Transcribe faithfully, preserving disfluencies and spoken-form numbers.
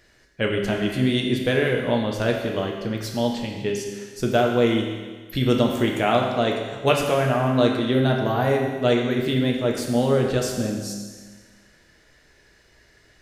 every time. If you, it's better almost, I feel like, to make small changes, so that way people don't freak out, like, what's going on, like, you're not live. Like, if you make like smaller adjustments,